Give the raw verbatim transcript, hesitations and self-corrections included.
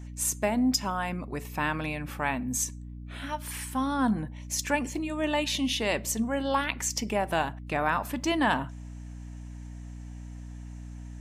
Spend time with family and friends. Have fun. Strengthen your relationships and relax together. Go out for dinner.